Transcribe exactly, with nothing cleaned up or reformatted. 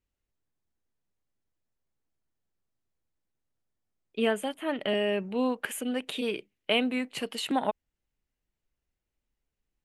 Ya zaten e, bu kısımdaki en büyük çatışma